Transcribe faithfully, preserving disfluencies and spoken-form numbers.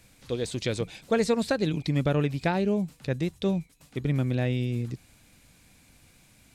che è successo. Quali sono state le ultime parole di Cairo che ha detto? Che prima me l'hai detto.